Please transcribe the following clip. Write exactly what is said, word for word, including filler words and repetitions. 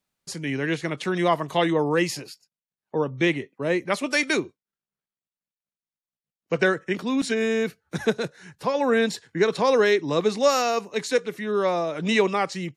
listen to you. They're just going to turn you off and call you a racist or a bigot, right? That's what they do. But they're inclusive, tolerance. We got to tolerate. Love is love, except if you're a neo-Nazi